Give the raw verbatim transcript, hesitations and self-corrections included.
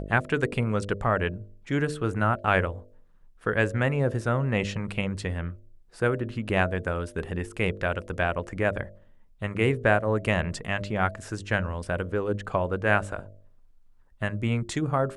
After the king was departed, Judas was not idle, for as many of his own nation came to him, so did he gather those that had escaped out of the battle together, and gave battle again to Antiochus's generals at a village called Adasa. And being too hard